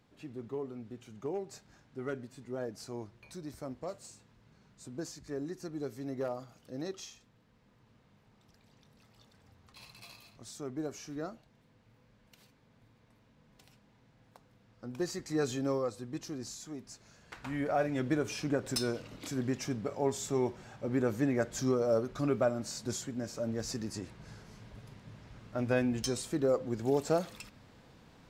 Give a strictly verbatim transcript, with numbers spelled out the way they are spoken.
Keep the golden beetroot gold, the red beetroot red, so two different pots. So basically a little bit of vinegar in each. Also a bit of sugar. And basically, as you know, as the beetroot is sweet, you're adding a bit of sugar to the to the beetroot, but also a bit of vinegar to uh, counterbalance the sweetness and the acidity. And then you just fill it up with water.